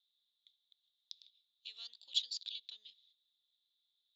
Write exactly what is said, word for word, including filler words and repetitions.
иван кучин с клипами